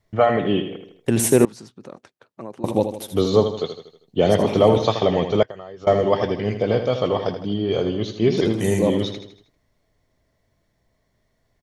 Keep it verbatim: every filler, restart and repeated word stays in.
بعمل ايه؟ السيرفيسز بتاعتك، انا اتلخبطت. بالظبط. يعني انا كنت صح. الاول صح لما قلت لك انا عايز اعمل واحد اتنين تلاته، فالواحد دي يوز كيس، اتنين دي يوز بالظبط. كيس.